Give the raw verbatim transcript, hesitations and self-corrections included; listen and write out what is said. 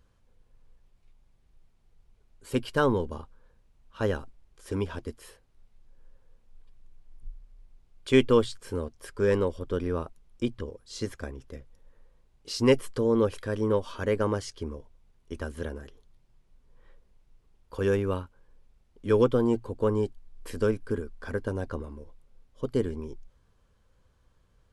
石炭王ははや積み果てつ。中等室の机のほとりは糸静かにて、死熱灯の光の晴れがましきもいたずらなり。今宵は夜ごとにここに集い来るカルタ仲間もホテルに